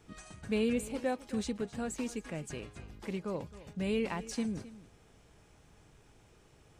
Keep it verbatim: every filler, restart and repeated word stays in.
매일 새벽 두 시부터 세 시까지, 그리고 매일 아침